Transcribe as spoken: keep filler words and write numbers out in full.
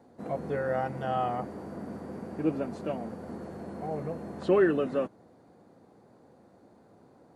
Up there on, uh... he lives on Stone. Oh, no. Sawyer lives up.